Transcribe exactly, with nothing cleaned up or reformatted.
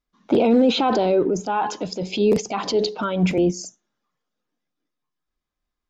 The only shadow was that of the few scattered pine trees.